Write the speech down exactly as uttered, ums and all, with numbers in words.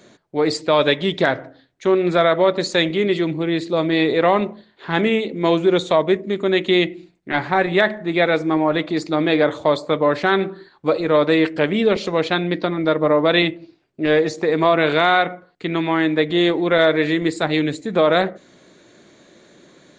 و ایستادگی کرد، چون ضربات سنگین جمهوری اسلامی ایران همین موضوع را ثابت میکنه که هر یک دیگر از ممالک اسلامی اگر خواسته باشند و اراده قوی داشته باشند میتونن در برابر استعمار غرب که نمایندگی او را رژیم صهیونیستی داره